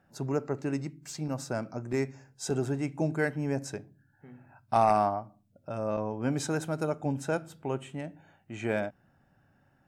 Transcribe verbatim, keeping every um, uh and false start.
co bude pro ty lidi přínosem a kdy se dozvědí konkrétní věci. Hmm. A uh, vymysleli jsme teda koncept společně, že